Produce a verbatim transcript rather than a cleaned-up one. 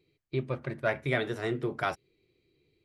y pues prácticamente estás en tu casa.